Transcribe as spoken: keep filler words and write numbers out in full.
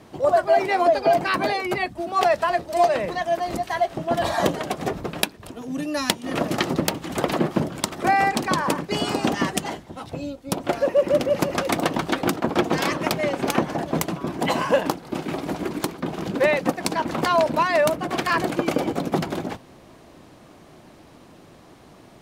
Vote con ini, vote con kabel ini kumo deh, tali kumo deh. Kita kena ini tali kumo deh. Uring na ini. Perka. Pi, pi, pi. Be, tetap kata tahu, baik, otak berkata sih.